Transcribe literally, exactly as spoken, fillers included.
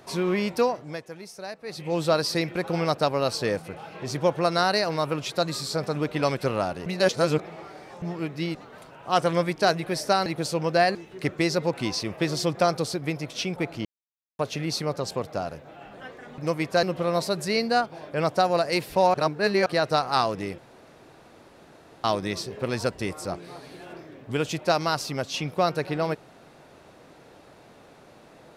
Su Ito mettere gli strap e si può usare sempre come una tavola da surf e si può planare a una velocità di sessantadue chilometri orari. Di altra novità di quest'anno, di questo modello, che pesa pochissimo, pesa soltanto venticinque chili, facilissimo da trasportare. Novità per la nostra azienda è una tavola A quattro chiamata Audi, Audi per l'esattezza, velocità massima cinquanta chilometri